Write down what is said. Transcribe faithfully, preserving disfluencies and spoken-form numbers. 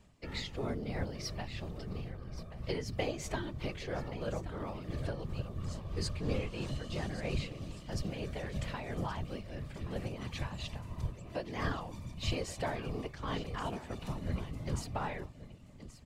extraordinarily special to me. It is based on a picture of a little girl in the Philippines whose community for generations has made their entire livelihood from living in a trash dump. But now, she is starting to climb out of her poverty, inspired